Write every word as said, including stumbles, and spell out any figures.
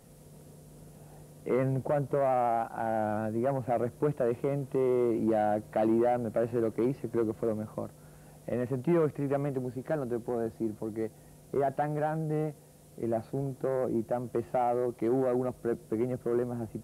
En cuanto a, a, digamos, a respuesta de gente y a calidad, me parece lo que hice, creo que fue lo mejor. En el sentido estrictamente musical no te puedo decir, porque era tan grande el asunto y tan pesado que hubo algunos pre- pequeños problemas así